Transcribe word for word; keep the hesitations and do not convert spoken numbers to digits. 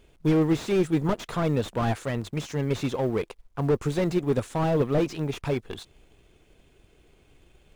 We were received with much kindness by our friends Mister and Missus Ulrich, and were presented with a file of late English papers.